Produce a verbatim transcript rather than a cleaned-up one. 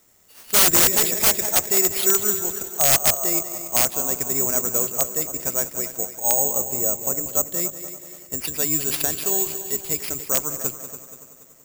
So the expected updated servers will uh, update. I'll actually make a video whenever those update because I have to wait for all of the uh, plugins to update. And since I use Essentials, it takes them forever because